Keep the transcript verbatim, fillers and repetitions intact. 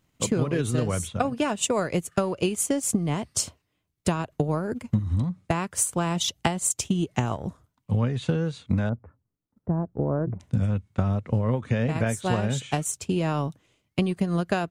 Two what Oasis. Is the website? Oh, yeah, sure. It's oasisnet dot org mm-hmm. backslash S T L. oasisnet dot org. Dot, dot org, okay. Backslash, backslash S T L. And you can look up